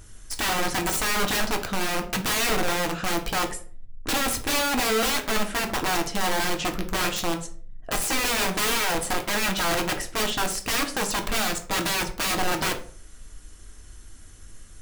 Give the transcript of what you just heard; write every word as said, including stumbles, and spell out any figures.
Storms of the same gentle kind abound along the high peaks, but in spring they are not unfrequently attain larger proportions, assuming a violence and energy of expression scarcely surpassed by those brought in the